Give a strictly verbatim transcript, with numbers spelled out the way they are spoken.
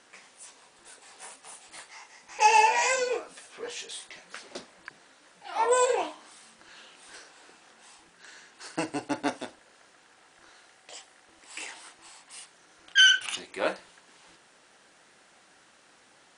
Oh, precious Kenzie. Oh. Is it good?